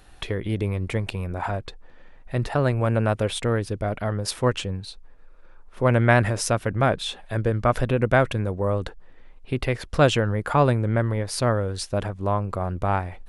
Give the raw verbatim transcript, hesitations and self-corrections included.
to your eating and drinking in the hut, and telling one another stories about our misfortunes. For when a man has suffered much, and been buffeted about in the world, he takes pleasure in recalling the memory of sorrows that have long gone by.